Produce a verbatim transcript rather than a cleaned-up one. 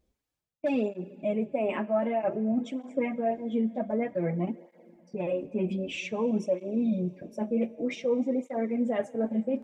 Tem, ele tem. Agora, o último foi agora no Dia do Trabalhador, né? Que aí teve shows ali, só que ele- os shows eles são organizados pela prefeitura.